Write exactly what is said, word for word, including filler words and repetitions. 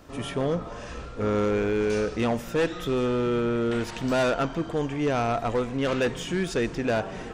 Euh, et en fait, euh, ce qui m'a un peu conduit à, à revenir là-dessus, ça a été la,